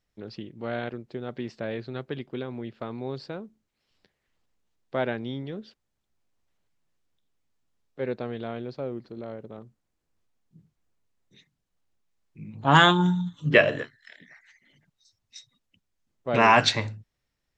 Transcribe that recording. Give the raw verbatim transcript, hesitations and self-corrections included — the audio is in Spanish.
No, sí, voy a darte una pista. Es una película muy famosa para niños, pero también la ven los adultos, la verdad. Ah, ya, ya. ¿Cuál La es? H.